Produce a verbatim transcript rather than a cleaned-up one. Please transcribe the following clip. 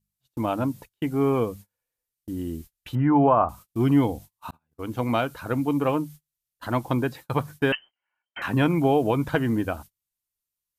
하지만은 특히 그 이 비유와 은유, 아, 이건 정말 다른 분들하고는 단언컨대 제가 봤을 때 단연 뭐 원탑입니다.